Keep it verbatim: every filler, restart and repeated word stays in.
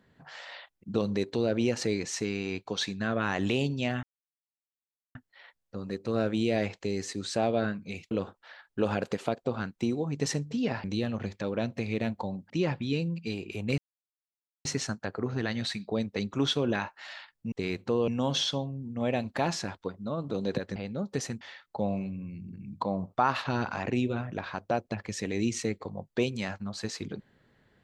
donde todavía se, se cocinaba a leña, donde todavía este, se usaban eh, los, los artefactos antiguos y te sentías. Un día en los restaurantes eran con días bien eh, en ese Santa Cruz del año cincuenta, incluso las de todo no son, no eran casas, pues, ¿no? Donde te atendían, ¿no? Te sentías con, con paja arriba, las jatatas que se le dice como peñas, no sé si lo